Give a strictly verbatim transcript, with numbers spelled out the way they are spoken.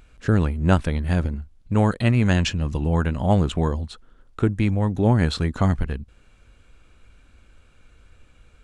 Surely nothing in heaven, nor any mansion of the Lord in all his worlds, could be more gloriously carpeted.